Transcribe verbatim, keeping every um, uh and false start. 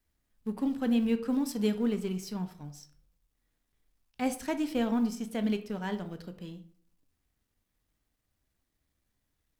vous comprenez mieux comment se déroulent les élections en France. Est-ce très différent du système électoral dans votre pays ?